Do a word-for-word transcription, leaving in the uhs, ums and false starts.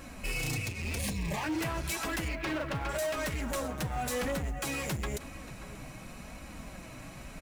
की बड़ी किलकारे वही वो